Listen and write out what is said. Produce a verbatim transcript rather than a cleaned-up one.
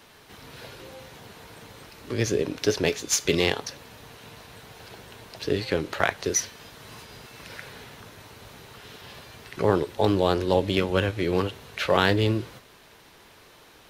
because it just makes it spin out. So you can practice, or an online lobby or whatever you want to try it in.